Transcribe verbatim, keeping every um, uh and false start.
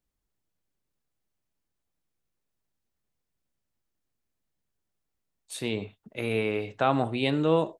Sí, eh, estábamos viendo.